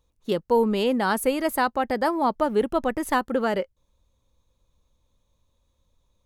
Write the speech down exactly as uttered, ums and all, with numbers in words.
எப்பவுமே நான் செய்ற சாப்பாட்ட தான் உன் அப்பா விருப்பப்பட்டு சாப்பிடுவாரு.